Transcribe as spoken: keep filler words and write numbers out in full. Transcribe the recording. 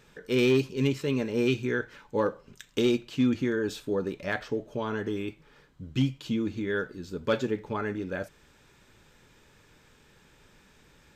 A, anything in A here, or A Q here is for the actual quantity. B Q here is the budgeted quantity. That's